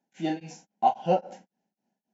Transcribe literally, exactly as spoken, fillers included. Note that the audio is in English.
feelings of hurt